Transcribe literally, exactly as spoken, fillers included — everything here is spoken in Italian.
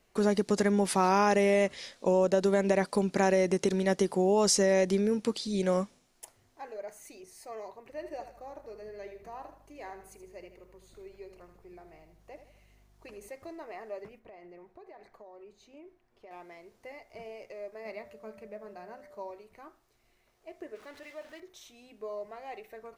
Cos'è che potremmo fare o da dove andare a comprare determinate cose? Dimmi un pochino. Allora, sì, sono completamente d'accordo nell'aiutarti, anzi mi sarei proposto io tranquillamente. Quindi secondo me allora devi prendere un po' di alcolici, chiaramente, e eh, magari anche qualche bevanda analcolica. E poi per quanto riguarda il cibo, magari fai qualcosa